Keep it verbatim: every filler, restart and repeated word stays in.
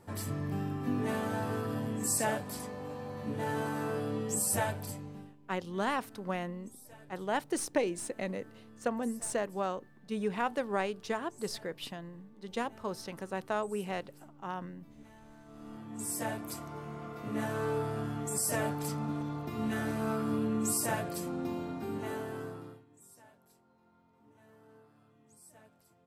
I left when I left the space, and it someone said, well, do you have the right job description, the job posting? Because I thought we had... Um, Sat, Nam, Sat, Nam, Sat.